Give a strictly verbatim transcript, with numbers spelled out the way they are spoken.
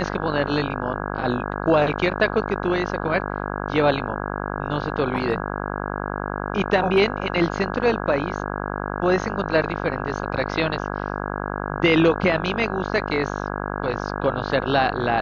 que ponerle limón. Al cualquier taco que tú vayas a comer, lleva limón. No se te olvide. Y también en el centro del país puedes encontrar diferentes atracciones. De lo que a mí me gusta, que es pues conocer la, la,